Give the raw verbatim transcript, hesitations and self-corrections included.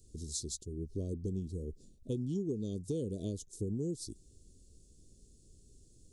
"Little sister," replied Benito, "and you were not there to ask for mercy."